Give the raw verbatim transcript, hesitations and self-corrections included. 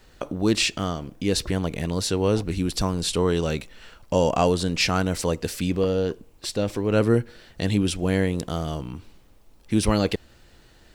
which um, E S P N like analyst it was, but he was telling the story like, oh, I was in China for like the FIBA stuff or whatever, and he was wearing um, he was wearing like